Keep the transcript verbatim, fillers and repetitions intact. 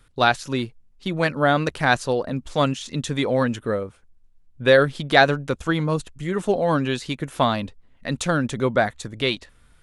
Lastly, he went round the castle and plunged into the orange grove. There he gathered the three most beautiful oranges he could find, and turned to go back to the gate.